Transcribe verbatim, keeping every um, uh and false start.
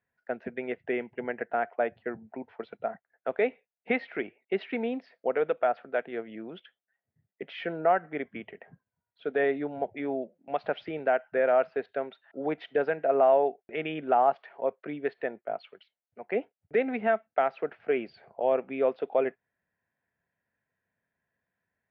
considering if they implement attack like your brute force attack. Okay, history. History means whatever the password that you have used, it should not be repeated. So there you you must have seen that there are systems which doesn't allow any last or previous ten passwords. Okay, then we have password phrase, or we also call it